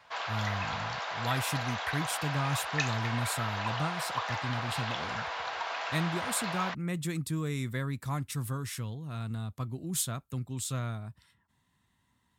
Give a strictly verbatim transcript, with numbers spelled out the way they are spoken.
Um, why should we preach the gospel lalo na sa labas at pati na rin sa loob? And we also got medyo into a very controversial uh, na pag-uusap tungkol sa